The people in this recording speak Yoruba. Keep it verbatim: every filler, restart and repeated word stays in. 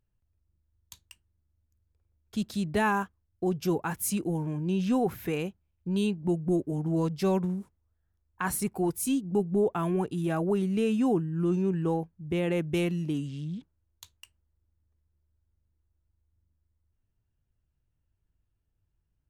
Kìkìdá òjò àti oòrùn ni yóò fẹ́ ní gbogbo òru Ọjọ́rú, àsìkò tí gbogbo àwọn ìyàwó ilé yóò lóyún lọ bẹ̀rẹ̀bẹ̀ lèyí.